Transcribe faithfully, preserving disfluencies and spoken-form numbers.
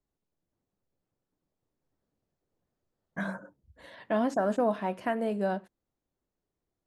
然后小的时候我还看那个